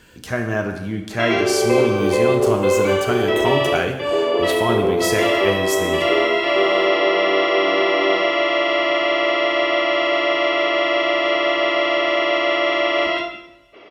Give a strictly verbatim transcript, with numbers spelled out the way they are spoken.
It came out of the U K this morning, New Zealand time, is that Antonio Conte has finally been sacked as the